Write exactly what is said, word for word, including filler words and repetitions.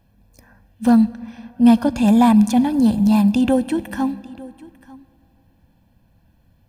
Vâng, Ngài có thể làm cho nó nhẹ nhàng đi đôi chút không?